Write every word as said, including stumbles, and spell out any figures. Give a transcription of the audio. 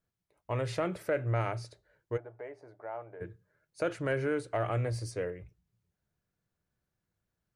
On a shunt-fed mast, where the base is grounded, such measures are unnecessary.